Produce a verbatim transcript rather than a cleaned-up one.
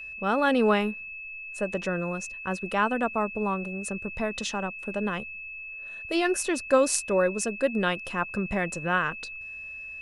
"Well, anyway," said the journalist, as we gathered up our belongings and prepared to shut up for the night, "the youngster's ghost story was a good nightcap compared to that."